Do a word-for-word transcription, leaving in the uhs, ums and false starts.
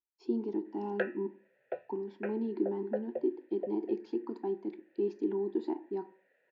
Siinkirjutajal kulus mõnikümmend minutit, et need ekslikud väited Eesti looduse ja